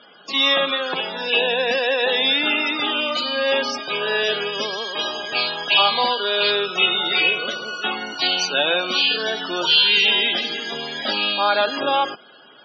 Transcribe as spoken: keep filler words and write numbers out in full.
Tiene bello destino, amore mio, sempre così, para la